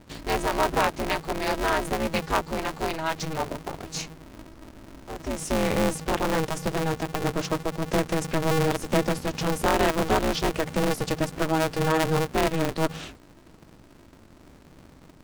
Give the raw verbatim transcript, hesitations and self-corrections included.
Ne znam, obrati nekom od nas da vidi kako i na koji način mogu pomoći. Ti si iz parlamenta studenta Pedagoškog fakulteta iz Univerziteta Istočno Sarajevo. Da li još neke aktivnosti ćete sprovoditi u narednom periodu?